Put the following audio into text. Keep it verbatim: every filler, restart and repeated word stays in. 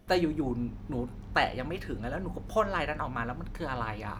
แต่อยู่ๆหนูแตะยังไม่ถึงแล้วหนูก็พ่นลายนั้นออกมาแล้วมันคืออะไรอ่ะ